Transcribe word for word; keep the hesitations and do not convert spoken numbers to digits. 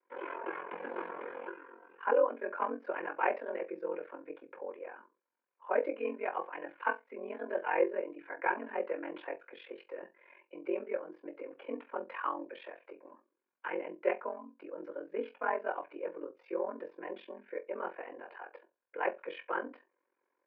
Hallo und willkommen zu einer weiteren Episode von Wikipedia. Heute gehen wir auf eine faszinierende Reise in die Vergangenheit der Menschheitsgeschichte, indem wir uns mit dem Kind von Town beschäftigen. Eine Entdeckung, die unsere Sichtweise auf die Evolution des Menschen für immer verändert hat. Bleibt gespannt.